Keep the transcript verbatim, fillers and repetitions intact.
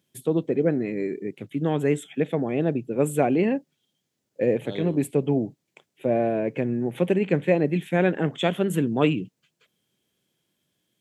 بيصطادوا تقريبا، آه، كان في نوع زي سلحفة معينة بيتغذى عليها، آه، فكانوا ايوه. بيصطادوه. فكان الفترة دي كان فيها اناديل فعلا، انا ما كنتش عارف انزل المية.